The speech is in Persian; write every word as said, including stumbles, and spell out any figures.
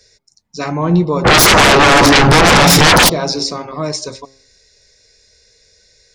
زمانی با دوست که از رسانه‌ها استفاده